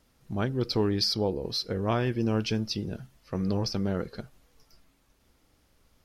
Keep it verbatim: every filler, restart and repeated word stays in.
Migratory swallows arrive in Argentina from North America.